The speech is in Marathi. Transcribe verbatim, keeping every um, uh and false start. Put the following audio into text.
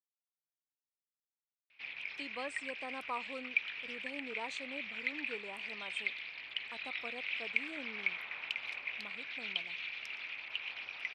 ती बस येताना पाहून हृदय निराशेने भरून गेले आहे माझे. आता परत कधी येईन मी माहीत नाही मला.